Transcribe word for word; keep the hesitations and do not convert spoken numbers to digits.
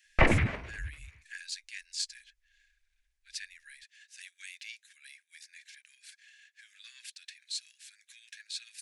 Mary has against it. At any rate, they weighed equally with Nekhludoff, who laughed at himself and called himself